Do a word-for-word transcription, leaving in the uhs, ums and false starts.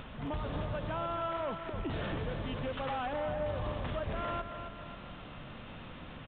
माँ को बचाओ, ये मेरे पीछे पड़ा है, बचाओ।